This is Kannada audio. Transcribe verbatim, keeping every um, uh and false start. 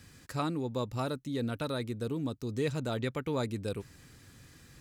ಖಾನ್ ಒಬ್ಬ ಭಾರತೀಯ ನಟರಾಗಿದ್ದರು ಮತ್ತು ದೇಹದಾಢ್ಯಪಟುವಾಗಿದ್ದರು.